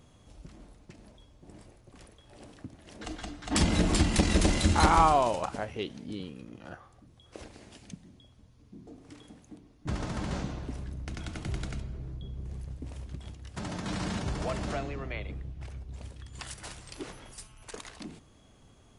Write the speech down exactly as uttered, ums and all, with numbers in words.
Ow! I hate Ying. One friendly remaining.